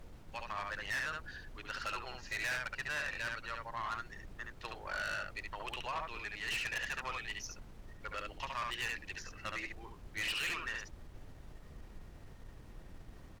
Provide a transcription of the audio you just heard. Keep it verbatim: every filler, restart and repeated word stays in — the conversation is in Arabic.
مع بني ادم ويدخلوهم في لعبه كده. اللعبه دي عباره عن ان انتوا بتموتوا بعض واللي بيعيش في الاخر هو اللي بيكسب، يبقى المقاطعه دي اللي بتكسب، فبيشغلوا الناس.